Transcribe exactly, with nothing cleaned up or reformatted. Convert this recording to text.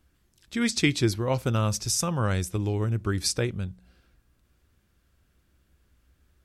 Jewish teachers were often asked to summarize the law in a brief statement.